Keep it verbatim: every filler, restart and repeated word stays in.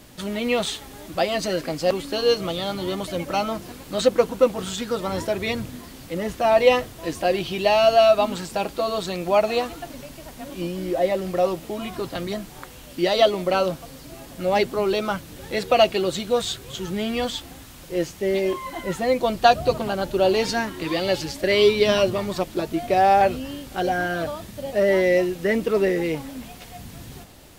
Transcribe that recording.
Niños, váyanse a descansar ustedes, mañana nos vemos temprano. No se preocupen por sus hijos, van a estar bien. En esta área está vigilada, vamos a estar todos en guardia y hay alumbrado público también. Y hay alumbrado, no hay problema. Es para que los hijos, sus niños, este, estén en contacto con la naturaleza, que vean las estrellas, vamos a platicar a la, eh, dentro de...